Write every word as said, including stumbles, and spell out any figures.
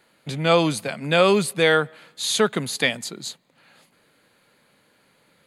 knows them, knows their circumstances.